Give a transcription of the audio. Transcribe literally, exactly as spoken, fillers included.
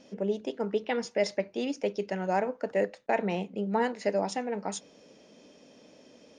poliitika on pikemas perspektiivis tekitanud arvuka töötute armee ning majandusedu asemel on kasvanud